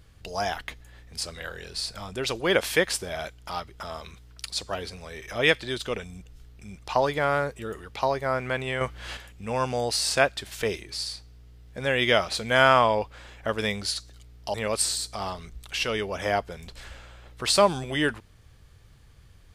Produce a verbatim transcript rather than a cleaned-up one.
black in some areas. Uh, there's a way to fix that, um, surprisingly. All you have to do is go to polygon, your, your polygon menu, normal, set to face. And there you go. So now everything's all here. Let's um, show you what happened. For some weird